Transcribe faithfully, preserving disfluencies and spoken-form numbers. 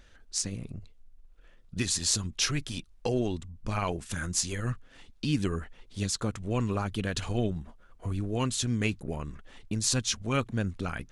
saying, "This is some tricky old bow fancier. Either he has got one like it at home, or he wants to make one in such workmanlike